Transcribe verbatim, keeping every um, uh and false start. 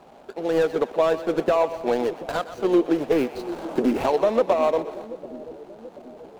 Only as it applies to the golf swing, it absolutely hates to be held on the bottom,